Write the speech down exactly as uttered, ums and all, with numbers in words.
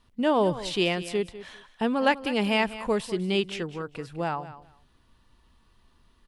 "No," she answered. "I'm electing a half course in nature work as well."